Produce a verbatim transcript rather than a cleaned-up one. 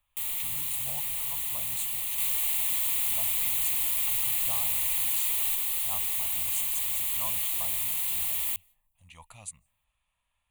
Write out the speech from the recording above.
It removes more than half my misfortune, and I feel as if I could die in peace, now that my innocence is acknowledged by you, dear lady, and your cousin.